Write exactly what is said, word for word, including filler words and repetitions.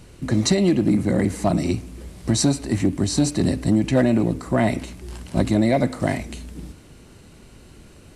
Continue to be very funny. Persist. If you persist in it, then you turn into a crank, like any other crank.